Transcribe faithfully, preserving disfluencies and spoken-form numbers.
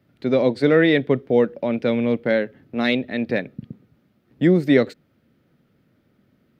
to the auxiliary input port on terminal pair nine and ten. Use the auxiliary